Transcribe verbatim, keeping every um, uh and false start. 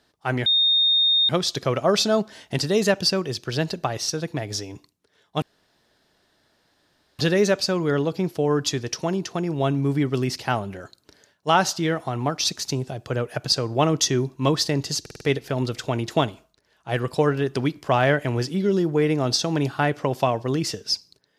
I'm your host, Dakota Arsenault, and today's episode is presented by Aesthetic Magazine. On today's episode, we are looking forward to the twenty twenty-one movie release calendar. Last year, on March sixteenth, I put out episode one oh two, Most Anticipated Films of twenty twenty. I had recorded it the week prior and was eagerly waiting on so many high-profile releases.